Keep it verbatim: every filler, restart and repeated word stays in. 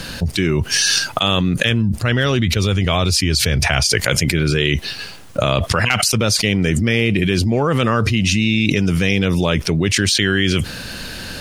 do. Um, and primarily because I think Odyssey is fantastic. I think it is a Uh, perhaps the best game they've made. It is more of an R P G in the vein of like the Witcher series of